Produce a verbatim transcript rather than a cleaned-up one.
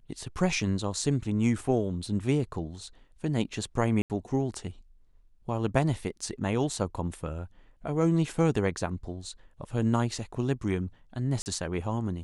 Its oppressions are simply new forms and vehicles for nature's primeval cruelty, while the benefits it may also confer are only further examples of her nice equilibrium and necessary harmony.